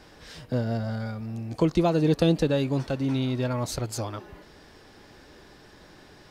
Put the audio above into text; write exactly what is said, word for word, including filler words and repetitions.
eh, coltivata direttamente dai contadini della nostra zona.